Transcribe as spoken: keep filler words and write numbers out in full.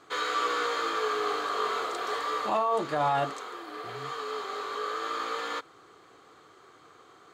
Oh God.